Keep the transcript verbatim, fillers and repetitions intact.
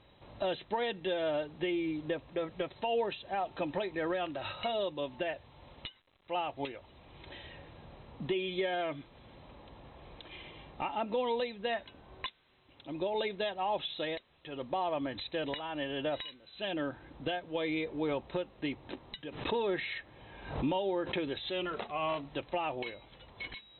uh, spread uh, the, the, the, the force out completely around the hub of that flywheel. The, uh, I, I'm going to leave that, I'm going to leave that offset to the bottom instead of lining it up in the center. That way it will put the, the push more to the center of the flywheel.